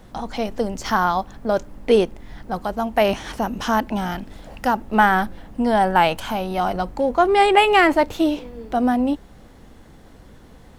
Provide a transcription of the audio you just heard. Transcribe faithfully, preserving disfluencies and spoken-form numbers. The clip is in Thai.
โอเคตื่นเช้ารถติดเราก็ต้องไปสัมภาษณ์งานกลับมาเหงื่อไหลไขย้อยแล้วกูก็ไม่ได้งานสักทีประมาณนี้